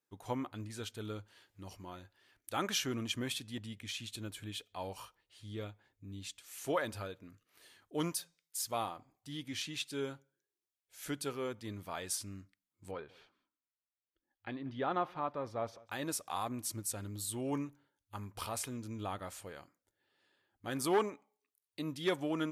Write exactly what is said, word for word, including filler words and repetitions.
bekommen an dieser Stelle nochmal Dankeschön und ich möchte dir die Geschichte natürlich auch hier nicht vorenthalten. Und zwar die Geschichte Füttere den weißen Wolf. Ein Indianervater saß eines Abends mit seinem Sohn am prasselnden Lagerfeuer. »Mein Sohn, in dir wohnen